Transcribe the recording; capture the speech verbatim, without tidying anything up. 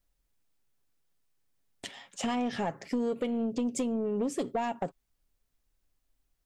ใช่ค่ะคือเป็นจริงๆรู้สึกว่าปัจ